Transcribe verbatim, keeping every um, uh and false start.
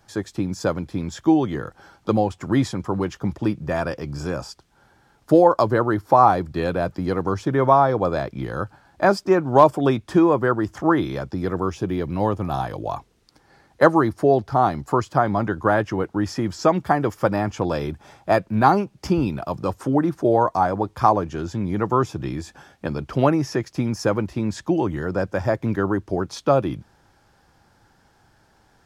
sixteen seventeen school year, the most recent for which complete data exist. Four of every five did at the University of Iowa that year, as did roughly two of every three at the University of Northern Iowa. Every full-time, first-time undergraduate receives some kind of financial aid at nineteen of the forty-four Iowa colleges and universities in the twenty sixteen seventeen school year that the Hechinger Report studied.